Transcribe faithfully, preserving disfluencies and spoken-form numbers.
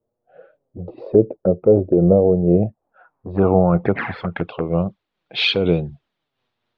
dix-sept impasse des Marronniers, zéro un, quatre cent quatre-vingts Chaleins